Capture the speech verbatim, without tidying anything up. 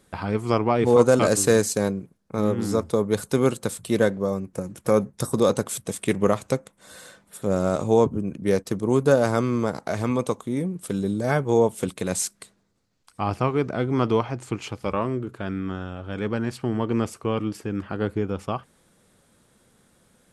هيفضل بقى هو ده يفكر. الأساس يعني. اه امم. بالظبط، هو بيختبر تفكيرك بقى، وانت بتقعد تاخد وقتك في التفكير براحتك. فهو بن- بيعتبروه ده أهم أهم تقييم في اللي اللاعب هو في الكلاسيك. اعتقد اجمد واحد في الشطرنج كان آه، غالبا اسمه ماجنس كارلسن، حاجة كده صح؟